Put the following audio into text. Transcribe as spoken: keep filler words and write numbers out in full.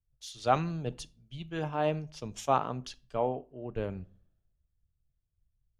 Zusammen mit Bibelheim zum Pfarramt Gau-Odem.